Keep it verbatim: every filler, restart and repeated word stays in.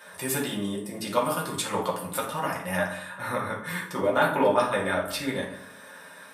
ทฤษฎีนี้จริงๆก็ไม่ค่อยถูกโฉลกกับผมสักเท่าไหร่นะฮะ ถือว่าน่ากลัวมากเลยนะครับชื่อเนี่ย